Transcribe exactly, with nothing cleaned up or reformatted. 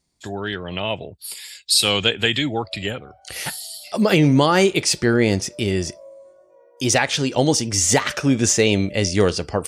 story or a novel. So they, they do work together. I mean, my experience is is actually almost exactly the same as yours, apart